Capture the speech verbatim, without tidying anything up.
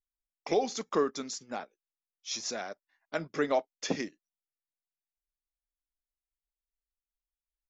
"Close the curtains, Nellie," she said, "and bring up tea."